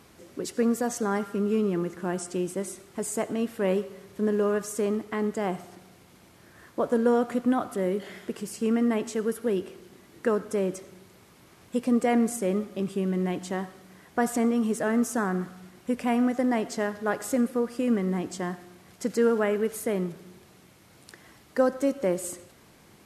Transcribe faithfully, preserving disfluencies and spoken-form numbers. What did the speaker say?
which brings us life in union with Christ Jesus, has set me free from the law of sin and death. What the law could not do, because human nature was weak, God did. He condemned sin in human nature by sending his own Son, who came with a nature like sinful human nature, to do away with sin. God did this